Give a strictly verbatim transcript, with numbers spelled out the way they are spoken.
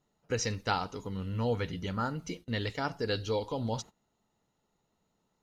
Presentato come un nove di diamanti, nelle carte da gioco mostra